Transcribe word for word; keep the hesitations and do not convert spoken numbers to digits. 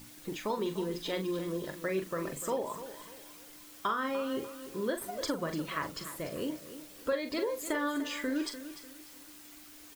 control me. He was genuinely afraid for my soul. I listened to what he had to say, but it didn't sound true to